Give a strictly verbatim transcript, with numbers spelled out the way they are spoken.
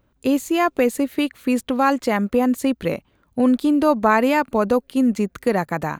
Asia Pacific fistball championship ᱨᱮ ᱩᱱᱠᱤᱱ ᱫᱚ ᱵᱟᱨᱭᱟ ᱯᱚᱫᱚᱠ ᱠᱤᱱ ᱡᱤᱛᱠᱟᱹᱨ ᱟᱠᱟᱫᱟ ᱾